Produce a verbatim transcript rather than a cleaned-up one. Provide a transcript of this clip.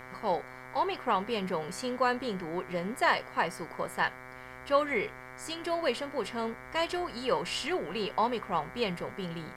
后 Omicron 变种新冠病毒仍在快速扩散。周日，新州卫生部称，该州已有十五例 Omicron 变种病例，